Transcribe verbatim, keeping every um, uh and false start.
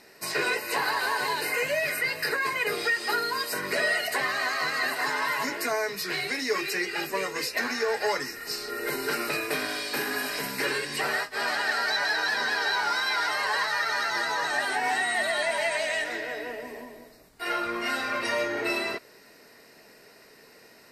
Good times, easy credit rip-offs. Good times. Good Times is videotaped in front of a studio audience. Good times.